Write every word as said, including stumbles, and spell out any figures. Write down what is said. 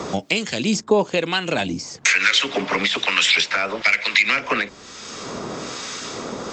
En Jalisco, Germán Rallis. Frenar su compromiso con nuestro Estado para continuar con el